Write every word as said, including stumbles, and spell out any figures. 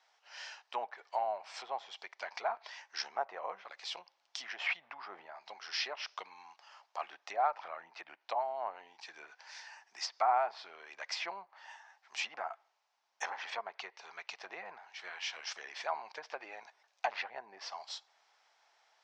Donc, en faisant ce spectacle-là, je m'interroge sur la question qui je suis, d'où je viens. Donc, je cherche, comme on parle de théâtre, alors l'unité de temps, l'unité de, d'espace et d'action. Je me suis dit, ben, eh ben, je vais faire ma quête, ma quête A D N. Je vais, je, je vais aller faire mon test A D N. Algérien de naissance.